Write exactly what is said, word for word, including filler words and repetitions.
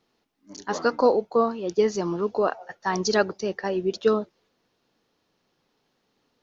Avuga ko ubwo yageze mu rugo atangira guteka ibiryo